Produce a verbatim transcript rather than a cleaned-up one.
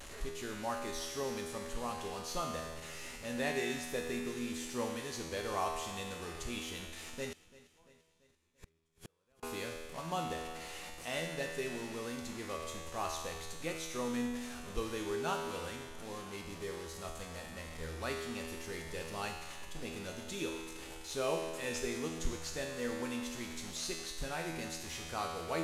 pitcher Marcus Stroman from Toronto on Sunday, and that is that they believe Stroman is a better option in the rotation than Philadelphia on Monday, and that they were willing to give up two prospects to get Stroman, although they were not willing, or maybe there was nothing that met their liking at the trade deadline, to make another deal. So, as they look to extend their winning streak to six tonight against the Chicago White